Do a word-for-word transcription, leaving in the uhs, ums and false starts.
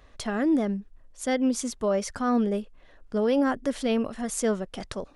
"Turn them," said Missus Boyce calmly, blowing out the flame of her silver kettle.